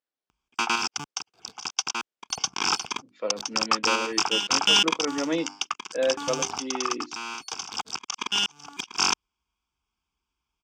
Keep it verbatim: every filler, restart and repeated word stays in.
Fala pra minha mãe dela aí, tá procurando minha mãe, é, te fala que